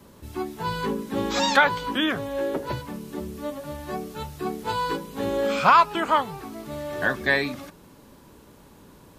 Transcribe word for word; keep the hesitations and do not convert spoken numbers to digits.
Kijk, hier. Gaat uw gang. Oké. Okay.